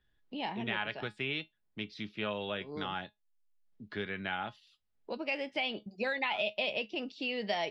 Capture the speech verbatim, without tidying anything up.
Yeah, one hundred percent. Inadequacy makes you feel like Ooh. Not good enough. Well, because it's saying you're not, it, it can cue the